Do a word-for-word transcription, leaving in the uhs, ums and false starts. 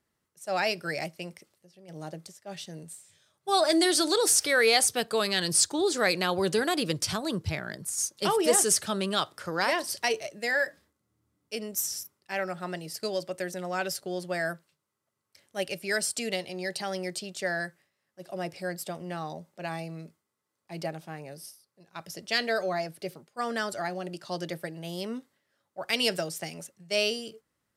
So I agree. I think there's going to be a lot of discussions. Well, and there's a little scary aspect going on in schools right now where they're not even telling parents if oh, yeah. this is coming up, correct? Yes. I, they're in, I don't know how many schools, but there's in a lot of schools where, like, if you're a student and you're telling your teacher, like, oh, my parents don't know, but I'm identifying as an opposite gender, or I have different pronouns, or I want to be called a different name, or any of those things, they